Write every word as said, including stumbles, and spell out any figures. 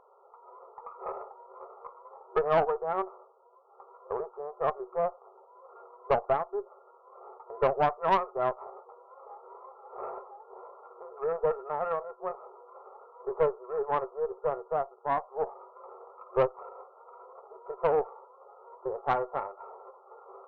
Bring it all the way down. Release your hands off your chest. Don't bounce it. And don't walk your arms out. It really doesn't matter on this one because you really want to get it done as fast as possible. But control the entire time.